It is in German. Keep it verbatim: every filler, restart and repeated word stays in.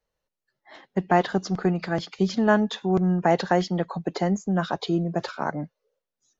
Mit Beitritt zum Königreich Griechenland wurden weitreichende Kompetenzen nach Athen übertragen.